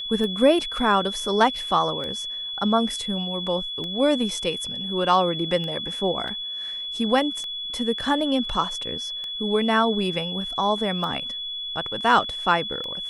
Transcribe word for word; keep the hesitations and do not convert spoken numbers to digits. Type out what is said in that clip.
with a great crowd of select followers, amongst whom were both the worthy statesmen who had already been there before, he went to the cunning impostors who were now weaving with all their might, but without fibre or